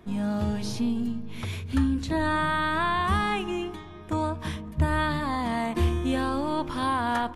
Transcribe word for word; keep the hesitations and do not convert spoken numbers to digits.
有心摘一朵，待又怕